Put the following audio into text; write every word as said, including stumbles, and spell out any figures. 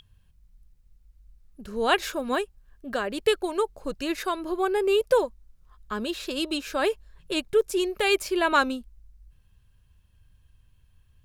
ধোয়ার সময় গাড়িতে কোনও ক্ষতির সম্ভাবনা নেই তো? আমি সেই বিষয়ে একটু চিন্তায় ছিলাম আমি।